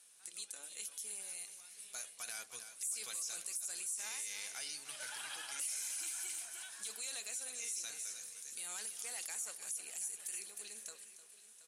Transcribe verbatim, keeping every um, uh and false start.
Cartelito, es que... Pa, para contextualizar. Sí, contextualizar. Eh, hay unos cartelitos que dicen... Yo cuido la casa de mi vecina. Mi mamá les cuida la casa, pues así, es terrible opulento.